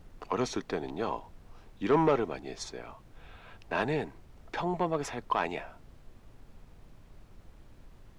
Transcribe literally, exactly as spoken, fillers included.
어렸을 때는요, 이런 말을 많이 했어요. 나는 평범하게 살 거 아니야.